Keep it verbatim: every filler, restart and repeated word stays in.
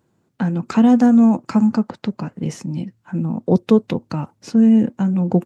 あの、体の感覚とかですね、あの、音とか、そういう、あの、五